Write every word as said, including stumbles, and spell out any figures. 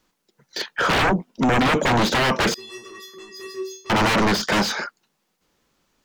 Howe murió cuando estaba persiguiendo a los franceses para darles caza.